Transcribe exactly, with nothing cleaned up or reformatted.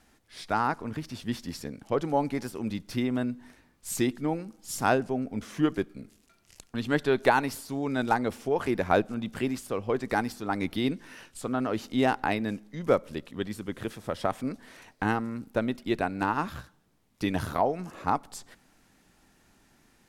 stark und richtig wichtig sind. Heute Morgen geht es um die Themen Segnung, Salbung und Fürbitten. Und ich möchte gar nicht so eine lange Vorrede halten und die Predigt soll heute gar nicht so lange gehen, sondern euch eher einen Überblick über diese Begriffe verschaffen, ähm, damit ihr danach den Raum habt,